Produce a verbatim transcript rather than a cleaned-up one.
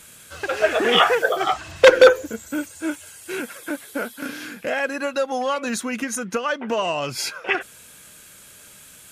And in at number one this week, it's the Dime Bars.